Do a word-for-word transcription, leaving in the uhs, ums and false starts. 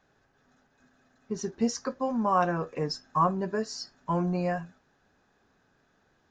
His episcopal motto is "Omnibus Omnia".